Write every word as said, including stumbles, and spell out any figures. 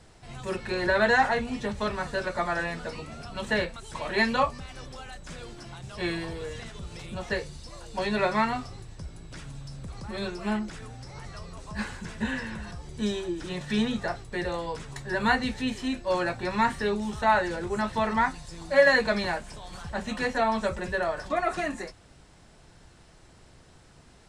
Porque la verdad hay muchas formas de hacer la cámara lenta, como, no sé, corriendo, eh, no sé, moviendo las manos, moviendo las manos, y infinitas, pero la más difícil o la que más se usa de alguna forma es la de caminar. Así que esa vamos a aprender ahora. Bueno, gente,